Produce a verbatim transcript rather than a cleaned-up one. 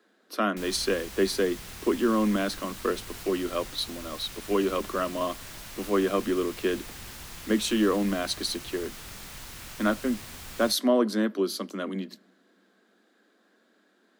time they say, they say, put your own mask on first before you help someone else, before you help grandma, before you help your little kid. Make sure your own mask is secured. And I think that small example is something that we need to